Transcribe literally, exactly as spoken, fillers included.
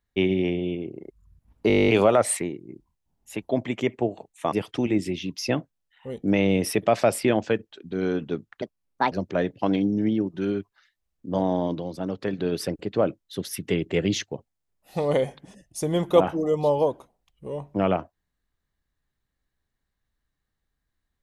Et, et voilà, c'est, c'est compliqué pour enfin, dire tous les Égyptiens, Oui, mais c'est pas facile en fait de, de, de, par exemple, aller prendre une nuit ou deux dans, dans un hôtel de cinq étoiles, sauf si tu es riche, quoi. ouais. C'est même cas Voilà. pour le Maroc. Tu vois. Voilà.